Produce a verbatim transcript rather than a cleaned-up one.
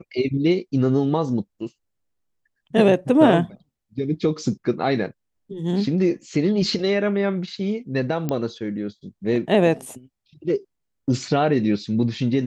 Evli, inanılmaz mutsuz. Evet, değil Tamam mi? mı? Canı çok sıkkın, aynen. Hı hı. Şimdi senin işine yaramayan bir şeyi neden bana söylüyorsun? Ve Evet. bir de ısrar ediyorsun. Bu düşüncenin